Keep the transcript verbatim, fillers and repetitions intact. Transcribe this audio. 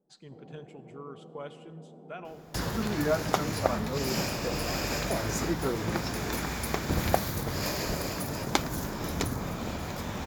asking potential jurors questions. That'll.